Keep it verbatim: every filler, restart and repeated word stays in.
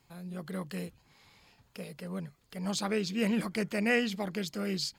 Yo creo que, que, que, bueno, que no sabéis bien lo que tenéis, porque esto es